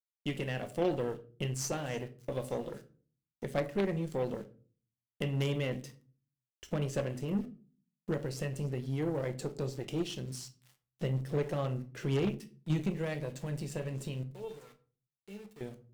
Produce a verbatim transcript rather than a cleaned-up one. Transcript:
you can add a folder inside of a folder. If I create a new folder and name it twenty seventeen, representing the year where I took those vacations, then click on create, you can drag that twenty seventeen folder into